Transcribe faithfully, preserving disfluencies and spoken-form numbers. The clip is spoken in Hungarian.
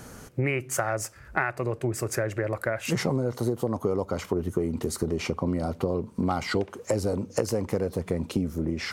négyszáz átadott új szociális bérlakást. És amellett azért vannak olyan lakáspolitikai intézkedések, ami által mások ezen, ezen kereteken kívül is